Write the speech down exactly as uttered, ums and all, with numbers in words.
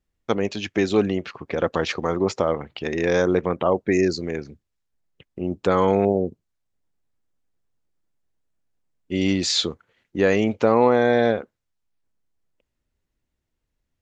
levantamento de peso olímpico, que era a parte que eu mais gostava, que aí é levantar o peso mesmo. Então, isso. E aí, então, é.